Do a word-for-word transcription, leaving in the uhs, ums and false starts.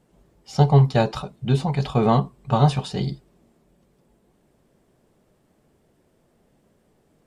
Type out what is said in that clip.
cinquante-quatre, deux cent quatre-vingts Brain-sur-Seille